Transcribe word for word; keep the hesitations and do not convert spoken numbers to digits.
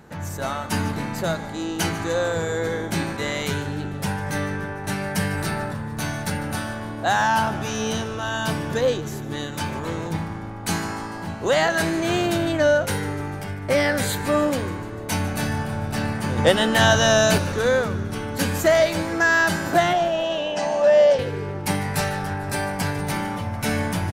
Some Kentucky Derby day, I'll be in my basement room with a needle and a spoon and another girl to take my pain away.